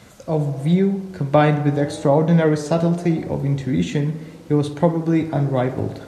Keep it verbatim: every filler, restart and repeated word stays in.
Of view, combined with extraordinary subtlety of intuition, he was probably unrivalled.